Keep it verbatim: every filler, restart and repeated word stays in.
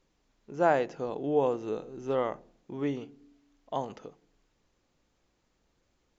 That was the way out.